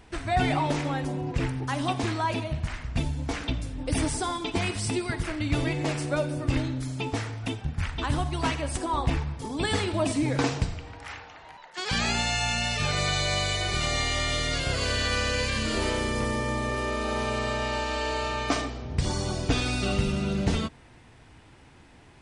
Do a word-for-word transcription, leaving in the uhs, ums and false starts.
The very old one. I hope you like it. It's a song Dave Stewart from the Eurythmics wrote for me. I hope you like it. It's called Lily Was Here.